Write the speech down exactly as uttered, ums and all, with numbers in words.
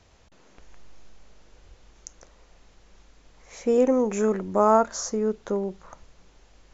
фильм джульбарс ютуб